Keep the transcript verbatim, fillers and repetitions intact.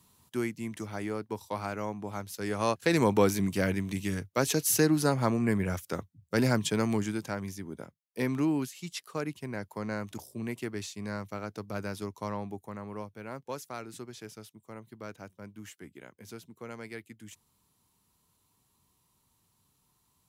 دویدیم تو حیاط با خواهرام، با همسایه‌ها، خیلی ما بازی می‌کردیم دیگه. بعد شاید سه روزم حموم نمی‌رفتم، ولی همچنان موجود تمیزی بودم. امروز هیچ کاری که نکنم، تو خونه که بشینم، فقط تا بعد از ظهر کارامو بکنم و راه برم، باز فردا صبحش احساس می‌کنم که باید حتما دوش بگیرم. احساس می‌کنم اگر که دوش